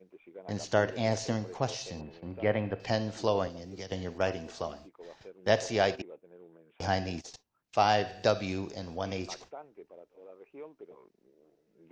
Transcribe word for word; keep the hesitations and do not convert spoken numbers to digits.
and start answering questions and getting the pen flowing and getting your writing flowing. That's the idea behind these five W and one H